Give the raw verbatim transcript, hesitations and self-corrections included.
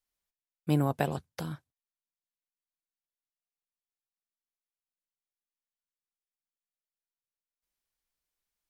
Minua pelottaa.